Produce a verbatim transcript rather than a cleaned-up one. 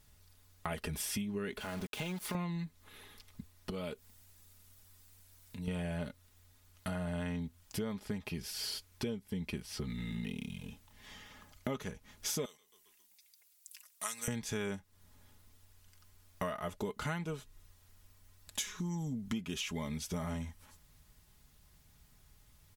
I can see where it kind of came from, but yeah, I don't think it's don't think it's for me. Okay, so I'm going to. All right, I've got kind of two biggish ones that I